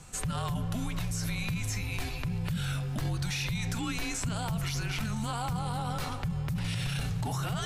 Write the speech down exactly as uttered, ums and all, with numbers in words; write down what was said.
На буйнім світі у душі твоїй завжди жила кохання.